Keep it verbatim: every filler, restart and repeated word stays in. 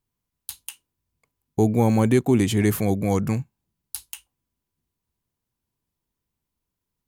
Ogún ọmọdé kò lè ṣeré fún ogún ọdún.